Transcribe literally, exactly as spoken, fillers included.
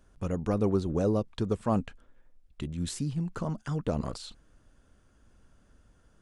but her brother was well up to the front. Did you see him come out on us?"